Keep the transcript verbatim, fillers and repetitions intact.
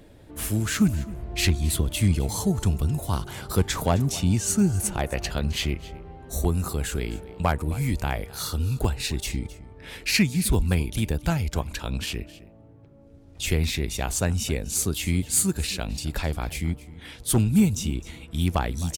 抚顺是一座具有厚重文化和传奇色彩的城市，浑河水宛如玉带横贯市区，是一座美丽的带状城市。全市辖三县四区四个省级开发区，总面积一万一